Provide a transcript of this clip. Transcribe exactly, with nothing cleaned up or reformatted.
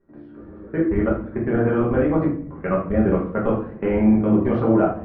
Sí, seguir las prescripciones de los médicos y, ¿por qué no?, también de los expertos en conducción segura.